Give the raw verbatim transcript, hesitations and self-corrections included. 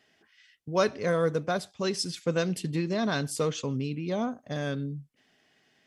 What are the best places for them to do that on social media? And